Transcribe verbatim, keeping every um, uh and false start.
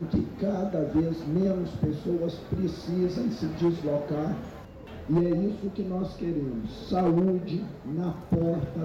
que cada vez menos pessoas precisam se deslocar, e é isso que nós queremos: saúde na porta